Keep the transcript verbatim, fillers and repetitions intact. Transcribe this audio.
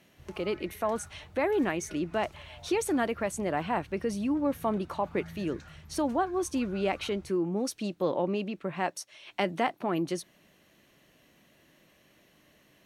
Look at it, it falls very nicely. But here's another question that I have, because you were from the corporate field. So what was the reaction to most people, or maybe perhaps at that point just